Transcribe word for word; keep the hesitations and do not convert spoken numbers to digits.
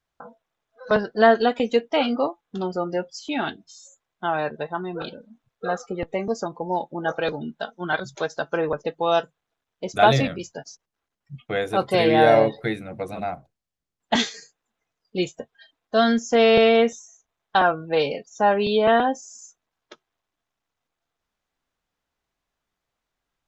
Pues la, la que yo tengo no son de opciones. A ver, déjame mirar. Las que yo tengo son como una pregunta, una respuesta, pero igual te puedo dar espacio y Dale, pistas. puede ser Ok, a trivia ver, o quiz, no pasa nada. listo. Entonces, a ver, ¿sabías?